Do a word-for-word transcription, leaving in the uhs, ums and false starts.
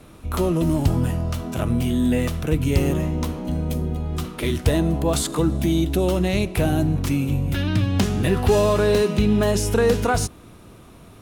Piccolo nome tra mille preghiere che il tempo ha scolpito nei canti, nel cuore di Mestre tras